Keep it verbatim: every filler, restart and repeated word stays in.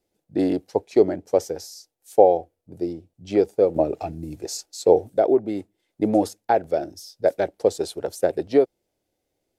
the procurement process for the geothermal on Nevis. So that would be the most advanced that that process would have started. Geo